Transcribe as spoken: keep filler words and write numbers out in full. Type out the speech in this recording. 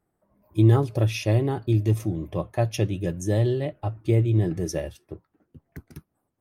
In altra scena il defunto a caccia di gazzelle a piedi nel deserto.